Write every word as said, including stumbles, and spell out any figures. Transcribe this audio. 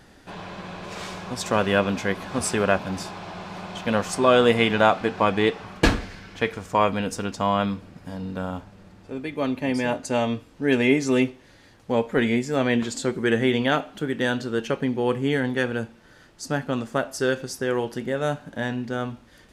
Let's try the oven trick. Let's see what happens. Just going to slowly heat it up bit by bit. Check for five minutes at a time. And uh, so the big one came out um, really easily. Well, pretty easily. I mean, it just took a bit of heating up. Took it down to the chopping board here and gave it a smack on the flat surface there all together. And um,